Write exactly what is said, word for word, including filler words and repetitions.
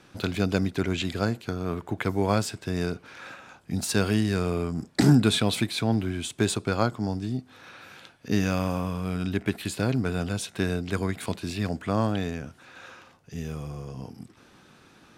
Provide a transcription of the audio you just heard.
Elle vient de la mythologie grecque. Kookaburra, c'était une série de science-fiction, du space opéra, comme on dit. Et euh, l'épée de cristal, ben là, c'était de l'heroic fantasy en plein. Et, et euh,